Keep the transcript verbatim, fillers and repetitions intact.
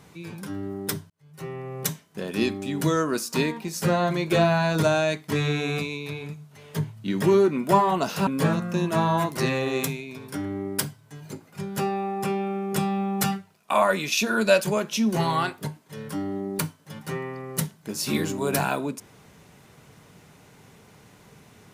that if you were a sticky, slimy guy like me, you wouldn't wanna hide nothing all day. Are you sure that's what you want? 'Cause here's what I would